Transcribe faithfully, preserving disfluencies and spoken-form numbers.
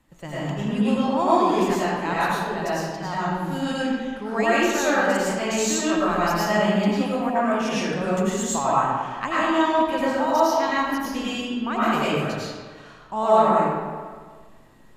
then you will only accept the absolute best in town food, great service, and a super fun setting in Eagle Foremost, your go-to spot. I know because it also happens to be my favorite. All right.